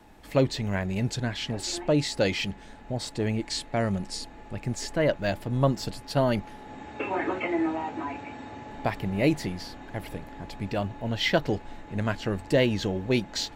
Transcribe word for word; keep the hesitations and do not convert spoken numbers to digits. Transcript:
floating around the International Space Station whilst doing experiments. They can stay up there for months at a time. We weren't looking in the lab, Mike. Back in the eighties, everything had to be done on a shuttle in a matter of days or weeks.